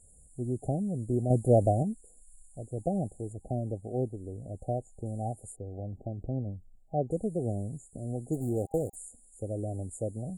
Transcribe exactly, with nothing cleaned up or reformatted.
Will you come and be my drabant? A drabant was a kind of orderly attached to an officer when campaigning. I'll get it arranged, and we'll give you a horse, said Olenin suddenly.